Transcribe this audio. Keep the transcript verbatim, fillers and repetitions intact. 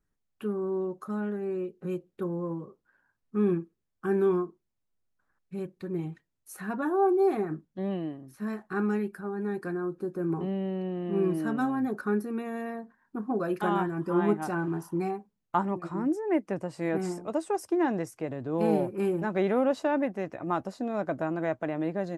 と、彼、えっと、うん。あの、えっとね、サバはね、うん。さ、あんまり買わないかな、売っててうも。うん、サバはーん。ね、缶詰の方がいいかな、あ、なんてはいはい。思っちゃいますね。あの缶うん、詰って私、私、ええ、私は好きなんですけれええ、ど、ええ、なんかいろいろ調べてて、まあ私のなんか旦那がやっぱりアメリカ人